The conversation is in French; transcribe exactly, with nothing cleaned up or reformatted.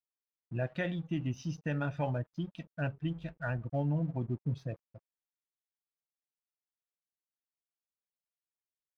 La qualité des systèmes informatiques implique un grand nombre de concepts.